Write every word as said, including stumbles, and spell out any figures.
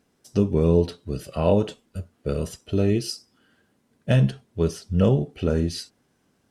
The world without a birthplace and with no place